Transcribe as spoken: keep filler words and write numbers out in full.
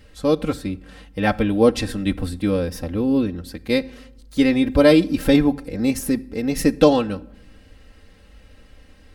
nosotros y el Apple Watch es un dispositivo de salud y no sé qué. Quieren ir por ahí y Facebook en ese, en ese tono.